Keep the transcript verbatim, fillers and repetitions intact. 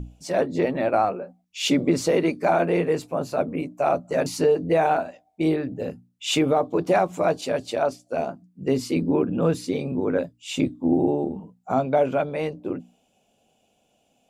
generală și biserica are responsabilitatea să dea pildă și va putea face aceasta, desigur, nu singură, și cu angajamentul